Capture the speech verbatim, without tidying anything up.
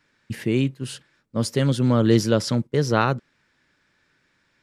feitos. Nós temos uma legislação pesada